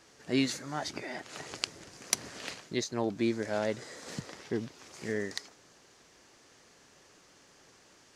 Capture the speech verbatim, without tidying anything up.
I use for muskrat. Just an old beaver hide for your